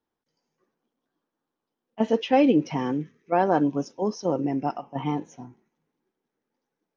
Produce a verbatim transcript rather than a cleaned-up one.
As a trading town, Brilon was also a member of the Hansa.